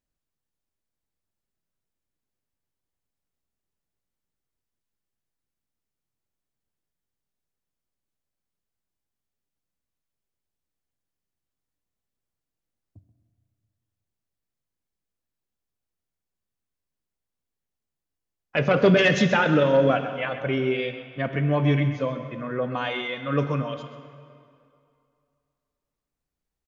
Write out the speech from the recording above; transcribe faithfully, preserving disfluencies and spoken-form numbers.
Hai fatto bene a citarlo, guarda, mi apri, mi apri nuovi orizzonti, non l'ho mai, non lo conosco.